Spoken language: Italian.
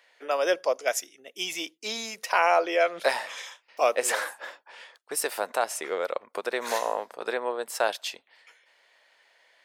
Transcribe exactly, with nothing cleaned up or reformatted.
Il nome del podcast in Easy Italian podcast. Esatto. Questo è fantastico, però potremmo, potremmo pensarci.